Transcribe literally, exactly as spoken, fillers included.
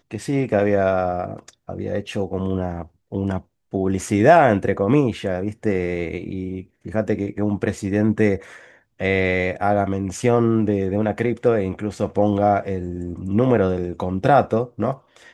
que sí, que había, había hecho como una, una publicidad, entre comillas, ¿viste? Y fíjate que, que un presidente eh, haga mención de, de una cripto e incluso ponga el número del contrato, ¿no?